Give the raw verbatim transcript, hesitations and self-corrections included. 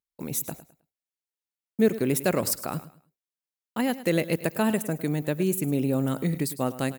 Myrkyllistä roskaa. Ajattele, että kahdeksankymmentäviisi miljoonaa Yhdysvaltain